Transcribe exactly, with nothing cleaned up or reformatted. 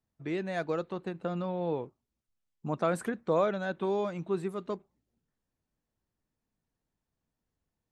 B, né? Agora eu tô tentando montar um escritório, né? Tô, inclusive, eu tô.